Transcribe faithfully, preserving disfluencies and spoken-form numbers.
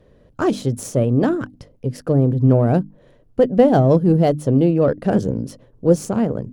"I should say not!" exclaimed Nora. But Belle, who had some New York cousins, was silent.